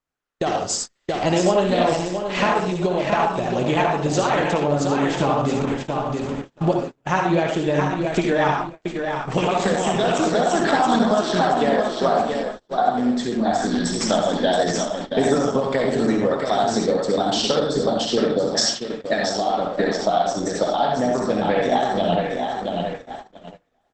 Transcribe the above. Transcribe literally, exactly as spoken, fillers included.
does. And they want to know, how do you go about that? Like, you have the desire to learn what your stop did. What, how do you actually then figure out figure out what okay, so that's a, that's a common question I get like, on YouTube messages and stuff like that. Is, is there a book I can read or a class to go to? And I'm sure there's a bunch of books and a lot of good classes, but I've never been a very academic